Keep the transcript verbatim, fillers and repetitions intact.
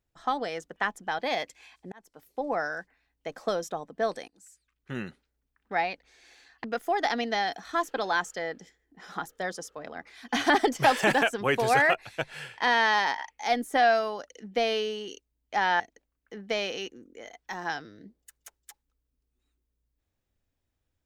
hallways, but that's about it. And that's before they closed all the buildings. Hmm. Right? Before that, I mean, the hospital lasted, oh, there's a spoiler, until two thousand four. uh, and so they, uh, they, um,